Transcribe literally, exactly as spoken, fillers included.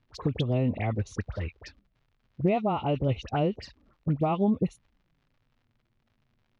kulturellen Erbes geprägt. Wer war Albrecht Alt und warum ist